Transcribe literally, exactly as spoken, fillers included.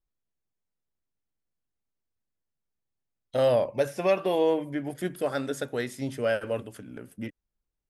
اه بس برضه بيبقوا في بتوع هندسه كويسين شويه برضه في ال... في